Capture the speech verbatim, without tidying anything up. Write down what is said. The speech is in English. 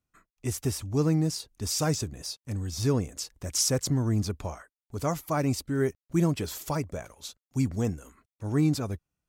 It's this willingness, decisiveness, and resilience that sets Marines apart. With our fighting spirit, we don't just fight battles, we win them. Marines are the